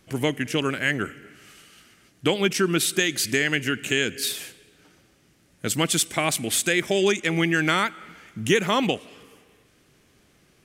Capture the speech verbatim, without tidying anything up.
provoke your children to anger. Don't let your mistakes damage your kids. As much as possible, stay holy, and when you're not, get humble.